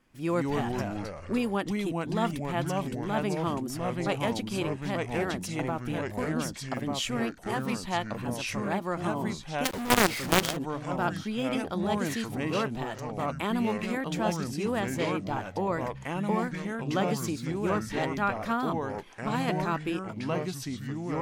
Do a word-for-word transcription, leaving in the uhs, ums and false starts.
Your, your pet. pet. We want to we keep want loved pets in loving homes loving by homes, educating pet by parents educating about the importance of ensuring every pet has a forever home. Get more information about creating a legacy for your pet at animal care trust u s a dot org or legacy for your pet dot com. Buy a copy of Legacy for Your